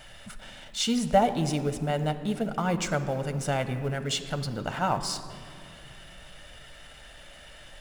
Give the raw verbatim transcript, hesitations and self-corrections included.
She's that easy with men that even I tremble with anxiety whenever she comes into the house.